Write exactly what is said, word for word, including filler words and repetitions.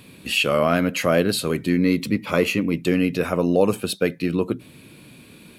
show I am a trader, so we do need to be patient. We do need to have a lot of perspective, look at